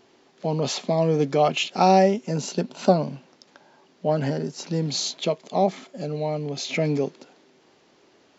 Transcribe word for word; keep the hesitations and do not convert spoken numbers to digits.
One was found with a gouged eye and slit tongue. One had its limbs chopped off, and one was strangled.